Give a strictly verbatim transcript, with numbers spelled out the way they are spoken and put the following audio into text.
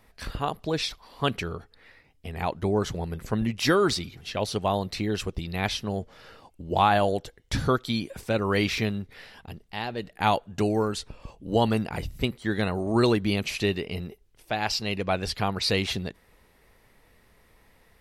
accomplished hunter and outdoorswoman from New Jersey. She also volunteers with the National Wild Turkey Federation, an avid outdoors woman. I think you're going to really be interested and fascinated by this conversation. That